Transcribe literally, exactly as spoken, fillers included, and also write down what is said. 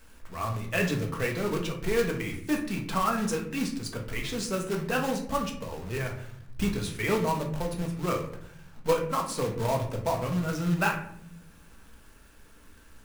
Round the edge of the crater, which appeared to be fifty times at least as capacious as the Devil's Punch Bowl near Petersfield on the Portsmouth Road, but not so broad at the bottom as in that